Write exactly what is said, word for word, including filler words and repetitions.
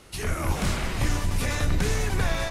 Kill.